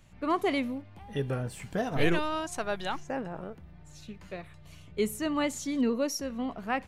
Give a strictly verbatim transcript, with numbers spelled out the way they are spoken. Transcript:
Comment allez-vous? Eh ben super. Hello, ça va bien? Ça va. Super. Et ce mois-ci, nous recevons Rak